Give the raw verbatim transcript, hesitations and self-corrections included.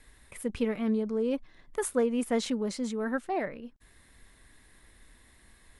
said Peter amiably. "This lady says she wishes you were her fairy."